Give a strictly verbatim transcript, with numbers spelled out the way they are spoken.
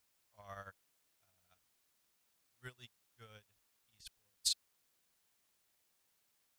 are uh, really good esports